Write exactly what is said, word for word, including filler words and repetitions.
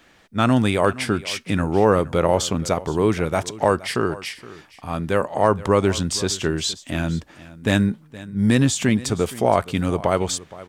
not only our church in Aurora, but also in Zaporozhye. That's our church. Um, there are brothers and sisters, and then ministering to the flock. You know, the Bible